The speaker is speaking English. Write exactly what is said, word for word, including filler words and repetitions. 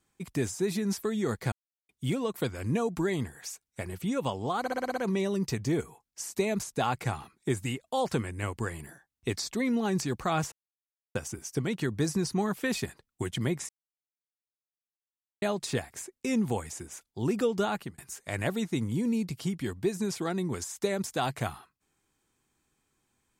Make decisions for your company. You look for the no-brainers. And if you have a lot of mailing to do, Stamps dot com is the ultimate no-brainer. It streamlines your processes to make your business more efficient, which makes mail checks, invoices, legal documents, and everything you need to keep your business running with Stamps dot com.